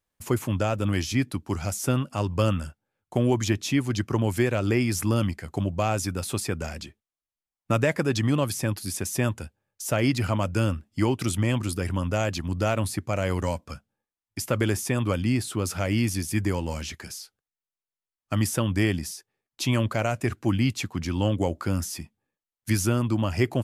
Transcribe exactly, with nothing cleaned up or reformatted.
Foi fundada no Egito por Hassan al-Banna, com o objetivo de promover a lei islâmica como base da sociedade. Na década de mil novecentos e sessenta, Said Ramadan e outros membros da Irmandade mudaram-se para a Europa, estabelecendo ali suas raízes ideológicas. A missão deles tinha um caráter político de longo alcance, visando uma reconfiguração